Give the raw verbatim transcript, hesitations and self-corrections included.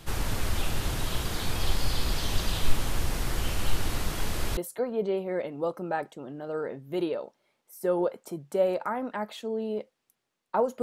Discourteous Day here, and welcome back to another video. So today I'm actually I was